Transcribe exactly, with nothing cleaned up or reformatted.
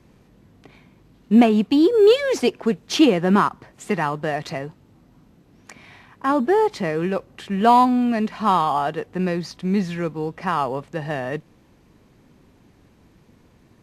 "Maybe music would cheer them up," said Alberto. Alberto looked long and hard at the most miserable cow of the herd.